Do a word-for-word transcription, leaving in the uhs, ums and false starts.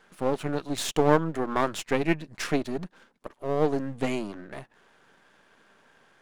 if alternately stormed, remonstrated, entreated, but all in vain.